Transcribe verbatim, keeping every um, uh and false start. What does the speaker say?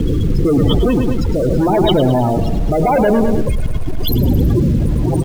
So it's sweet, so it's my turn now. My garden.